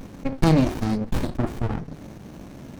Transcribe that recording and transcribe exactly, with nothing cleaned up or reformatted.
anything to perform.